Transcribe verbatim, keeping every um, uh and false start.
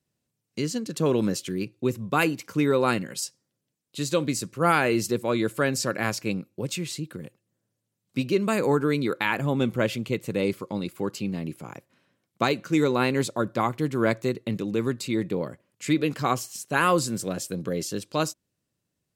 isn't a total mystery with Bite clear aligners. Just don't be surprised if all your friends start asking, what's your secret? Begin by ordering your at-home impression kit today for only fourteen ninety-five. Bite clear aligners are doctor-directed and delivered to your door. Treatment costs thousands less than braces, plus